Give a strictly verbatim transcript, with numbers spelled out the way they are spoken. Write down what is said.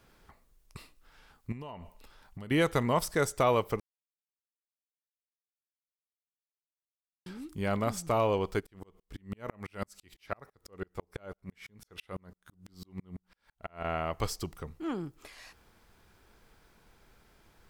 Но Мария Тарновская стала... И она стала вот этим вот примером женских чар, которые толкают мужчин совершенно к безумным э, поступкам. Mm.